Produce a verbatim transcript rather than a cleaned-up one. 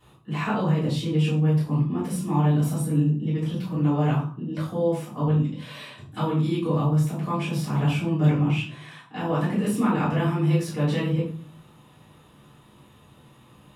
الحقوا هيدا الشي اللي جواتكم، ما تسمعوا للقصص اللي بتردكم لورا، الخوف أو ال أو الإيجو أو السبكونشس على شو مبرمج. أه وقت كنت أسمع لأبراهام هيكس ولجيري هيك